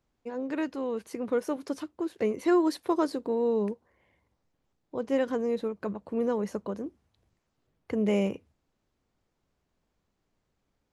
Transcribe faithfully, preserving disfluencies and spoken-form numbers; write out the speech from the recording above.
안 그래도 지금 벌써부터 찾고, 싶- 아니, 세우고 싶어가지고 어디를 가는 게 좋을까 막 고민하고 있었거든? 근데